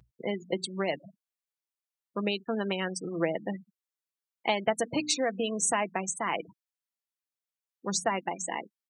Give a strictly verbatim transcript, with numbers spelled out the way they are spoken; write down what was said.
It's, it's rib. We're made from the man's rib. And that's a picture of being side by side. We're side by side.